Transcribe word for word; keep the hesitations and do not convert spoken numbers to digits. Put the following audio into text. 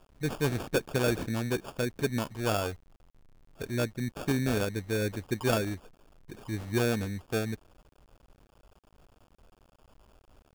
This was a speculation on which they could not go. It led them too near the verge of the grave, which was yearning for